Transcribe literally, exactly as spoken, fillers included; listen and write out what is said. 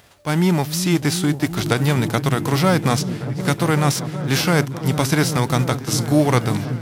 Помимо всей этой суеты каждодневной, которая окружает нас и которая нас лишает непосредственного контакта с городом,